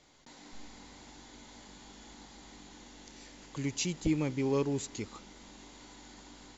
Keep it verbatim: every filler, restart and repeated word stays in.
включи тима белорусских